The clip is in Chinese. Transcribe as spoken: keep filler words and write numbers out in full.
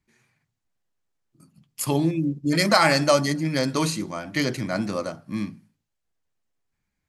从年龄大人到年轻人都喜欢，这个挺难得的。嗯。